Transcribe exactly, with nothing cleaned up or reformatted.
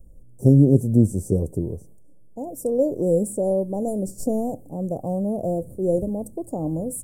Can you introduce yourself to us? Absolutely. So my name is Chant. I'm the owner of Creative Multiple Commas.